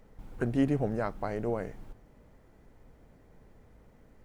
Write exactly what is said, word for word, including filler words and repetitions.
เป็นที่ที่ผมอยากไปด้วย